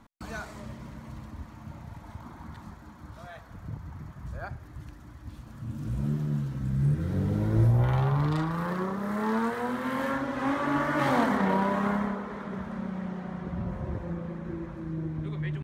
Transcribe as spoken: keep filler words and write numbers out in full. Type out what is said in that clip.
Dạ. Rồi. Đấy á.